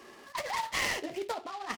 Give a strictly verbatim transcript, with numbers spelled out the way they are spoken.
แล้วพี่โตโต้ล่ะ